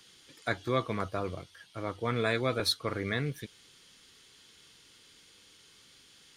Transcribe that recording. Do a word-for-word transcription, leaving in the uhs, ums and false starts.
Actua com a tàlveg, evacuant l'aigua d'escorriment fins a la superfície.